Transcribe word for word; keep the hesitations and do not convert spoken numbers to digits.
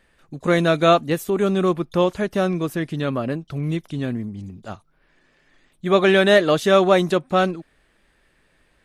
우크라이나가 옛 소련으로부터 탈퇴한 것을 기념하는 독립기념일입니다. 이와 관련해 러시아와 인접한